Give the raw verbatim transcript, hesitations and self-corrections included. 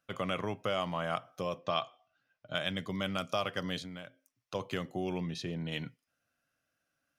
melkoinen rupeama ja tuota, ennen kuin mennään tarkemmin sinne Tokion kuulumisiin, niin